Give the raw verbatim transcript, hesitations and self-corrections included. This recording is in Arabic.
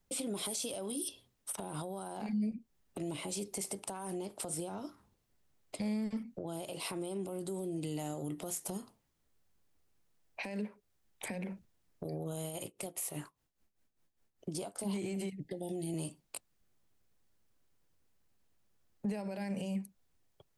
في المحاشي قوي. فهو مم. المحاشي التست بتاعها هناك فظيعة. مم. والحمام برضو وال- والباستا حلو. حلو. والكبسة. دي أكتر دي حاجة ايه دي؟ بجيبها من هناك. دي عبارة عن ايه؟